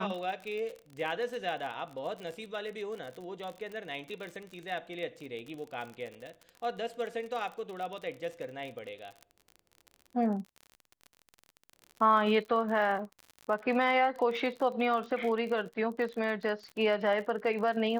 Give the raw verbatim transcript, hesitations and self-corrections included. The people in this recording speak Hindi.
होगा कि ज़्यादा से ज़्यादा आप बहुत नसीब वाले भी हो ना, तो वो जॉब के अंदर नब्बे परसेंट चीज़ें आपके लिए अच्छी रहेगी वो काम के अंदर, और दस परसेंट तो आपको थोड़ा बहुत एडजस्ट करना ही पड़ेगा। हम्म। हाँ ये तो है। बाकी मैं यार कोशिश तो अपनी ओर से पूरी करती हूँ कि उसमें एडजस्ट किया जाए, पर कई बार नहीं